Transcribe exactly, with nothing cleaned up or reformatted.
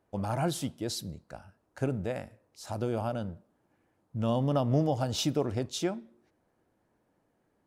말할 수 있겠습니까? 그런데 사도 요한은 너무나 무모한 시도를 했지요.